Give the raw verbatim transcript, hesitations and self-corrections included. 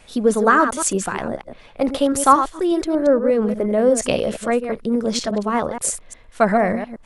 He was allowed to seize Violet, and came softly into her room with a nosegay of fragrant English double violets. For her,